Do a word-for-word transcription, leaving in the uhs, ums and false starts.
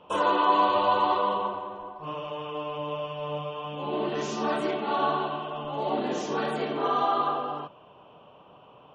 On ne choisit pas, on ne choisit pas.